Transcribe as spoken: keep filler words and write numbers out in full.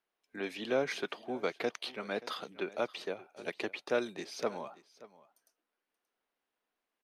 Le village se trouve à quatre kilomètres de Apia, la capitale des Samoa.